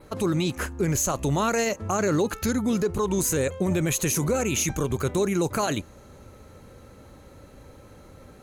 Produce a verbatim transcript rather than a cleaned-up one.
Satul mic, în satul mare, are loc târgul de produse, unde meșteșugarii și producătorii locali